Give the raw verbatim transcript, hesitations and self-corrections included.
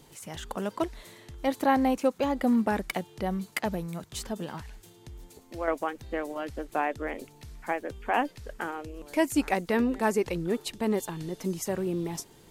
ሲያሽቆለቆል ኤርትራና ኢትዮጵያ ግንባር ቀደም ቀበኞች ተብለዋል። Where once there was a vibrant private press, um, ከዚህ ቀደም ጋዜጠኞች በነጻነት እንዲሰሩ የሚያስ